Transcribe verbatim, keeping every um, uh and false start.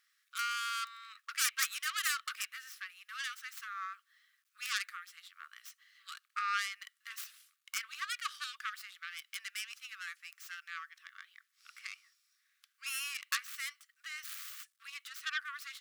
Um, okay, but you know what else? Okay, this is funny. You know what else I saw? We had a conversation about this. What? On this, and we had like a whole conversation about it, and it made me think of other things, so now we're going to talk about it here. Okay. We, I sent this, we had just had our conversation